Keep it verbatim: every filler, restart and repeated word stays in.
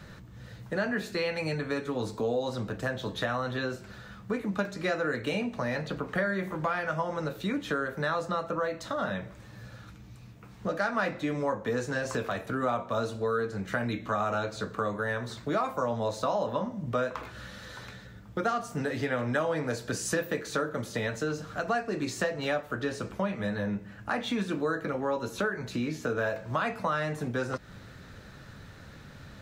In understanding individuals' goals and potential challenges, we can put together a game plan to prepare you for buying a home in the future if now's not the right time. Look, I might do more business if I threw out buzzwords and trendy products or programs. We offer almost all of them, but without you know, knowing the specific circumstances, I'd likely be setting you up for disappointment, and I choose to work in a world of certainty so that my clients and business